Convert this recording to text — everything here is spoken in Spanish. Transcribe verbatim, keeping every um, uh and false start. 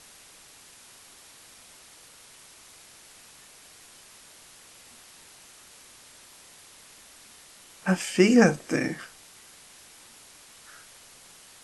Ah, fíjate.